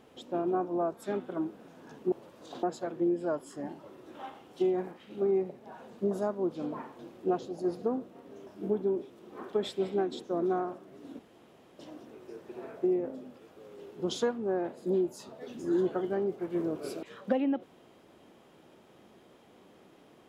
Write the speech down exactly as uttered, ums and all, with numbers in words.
что она была центром нашей организации. И мы не забудем нашу звезду, будем точно знать, что она и душевная нить никогда не прервется. Галина